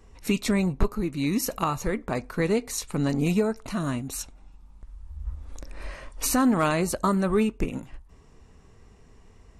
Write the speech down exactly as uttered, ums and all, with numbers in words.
featuring book reviews authored by critics from the New York Times. Sunrise on the Reaping.